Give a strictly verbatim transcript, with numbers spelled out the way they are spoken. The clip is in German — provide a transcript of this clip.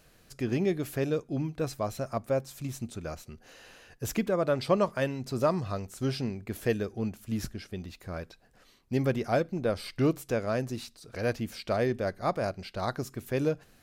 Das geringe Gefälle, um das Wasser abwärts fließen zu lassen. Es gibt aber dann schon noch einen Zusammenhang zwischen Gefälle und Fließgeschwindigkeit. Nehmen wir die Alpen, da stürzt der Rhein sich relativ steil bergab, er hat ein starkes Gefälle.